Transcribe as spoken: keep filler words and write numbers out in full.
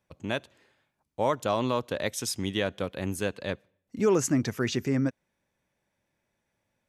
dot net or download the access media dot n z app. You're listening to Fresh F M.